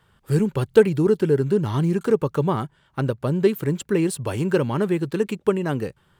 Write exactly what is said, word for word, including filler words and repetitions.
வெறும் பத்து அடி தூரத்துல இருந்து நான் இருக்குற பக்கமா அந்த பந்தை ஃபிரெஞ்ச் பிளேயர்ஸ் பயங்கரமான வேகத்துல கிக் பண்ணினாங்க.